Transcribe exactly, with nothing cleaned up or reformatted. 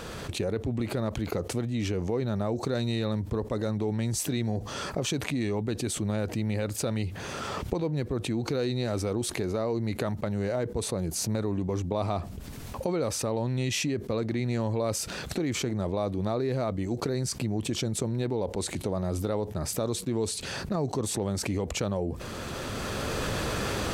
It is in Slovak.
Republika napríklad tvrdí, že vojna na Ukrajine je len propagandou mainstreamu a všetky jej obete sú najatými hercami. Podobne proti Ukrajine a za ruské záujmy kampaňuje aj poslanec Smeru Ľuboš Blaha. Oveľa salónnejší je Pellegriniho hlas, ktorý však na vládu nalieha, aby ukrajinským utečencom nebola poskytovaná zdravotná starostlivosť na úkor slovenských občanov.